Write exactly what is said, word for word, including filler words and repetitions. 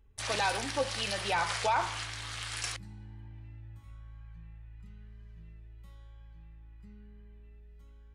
Mescolar un pochino di acqua.